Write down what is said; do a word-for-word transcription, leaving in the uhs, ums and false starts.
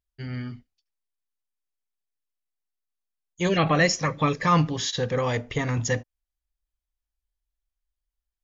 Mm. Io ho una palestra qua al campus, però è piena zeppa.